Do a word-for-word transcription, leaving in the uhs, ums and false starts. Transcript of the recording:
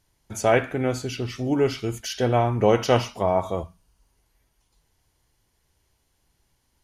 Zeitgenössische schwule Schriftsteller deutscher Sprache.